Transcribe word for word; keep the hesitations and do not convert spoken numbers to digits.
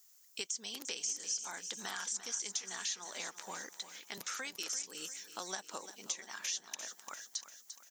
Its main bases are Damascus International Airport and previously Aleppo International Airport.